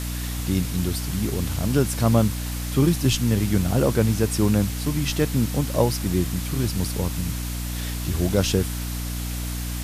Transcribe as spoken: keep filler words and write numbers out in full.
den Industrie- und Handelskammern, touristischen Regionalorganisationen sowie Städten und ausgewählten Tourismusorten. Die Hoga-Chef